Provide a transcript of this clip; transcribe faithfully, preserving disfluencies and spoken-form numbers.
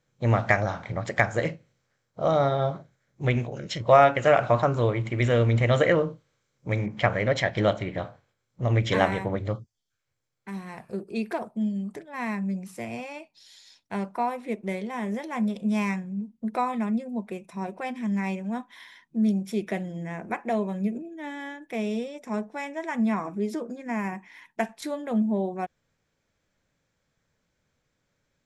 nhưng mà càng làm thì nó sẽ càng dễ. Ờ, mình cũng trải qua cái giai đoạn khó khăn rồi thì bây giờ mình thấy nó dễ thôi. Mình cảm thấy nó chả kỷ luật gì cả, mà mình chỉ làm việc của À, mình thôi. à, ừ, ý cậu ừ, tức là mình sẽ ờ, coi việc đấy là rất là nhẹ nhàng, coi nó như một cái thói quen hàng ngày đúng không? Mình chỉ cần à, bắt đầu bằng những à, cái thói quen rất là nhỏ, ví dụ như là đặt chuông đồng hồ vào